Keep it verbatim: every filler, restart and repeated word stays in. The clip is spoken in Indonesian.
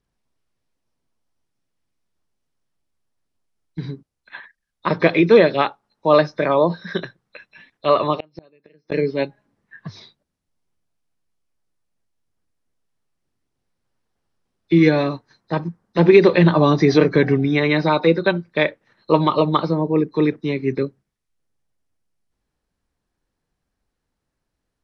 Agak itu ya Kak, kolesterol kalau makan sate terus-terusan. Iya, tapi tapi itu enak banget sih, surga dunianya sate itu kan kayak lemak-lemak sama kulit-kulitnya gitu.